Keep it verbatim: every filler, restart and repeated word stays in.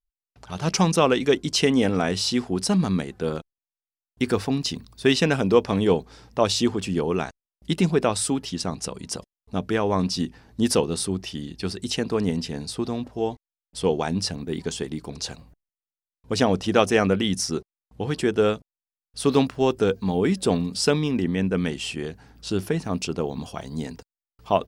啊，他创造了一个一千年来西湖这么美的一个风景，所以现在很多朋友到西湖去游览，一定会到苏堤上走一走。那不要忘记，你走的苏堤就是一千多年前苏东坡所完成的一个水利工程。我想我提到这样的例子，我会觉得苏东坡的某一种生命里面的美学是非常值得我们怀念的。好，